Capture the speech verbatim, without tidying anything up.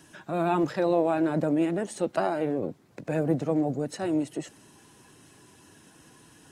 ამ ხელოვან ადამიანებს ცოტა ბევრი დრო მოგვეცა იმისთვის